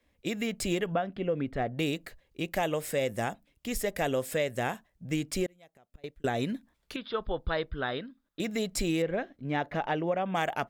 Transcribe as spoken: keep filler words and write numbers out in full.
Idhi tir bang' kilomita adek, ikalo fedha. Kisekalo fedha, dhi tir nyaka pipeline. Kichopo pipeline, idhi tir nyaka aluora mar